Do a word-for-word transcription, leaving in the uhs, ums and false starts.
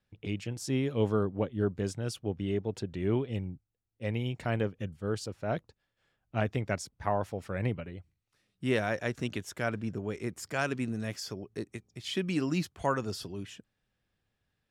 agency over what your business will be able to do in any kind of adverse effect, I think that's powerful for anybody. Yeah, I, I think it's got to be the way, it's got to be the next, it, it, it should be at least part of the solution.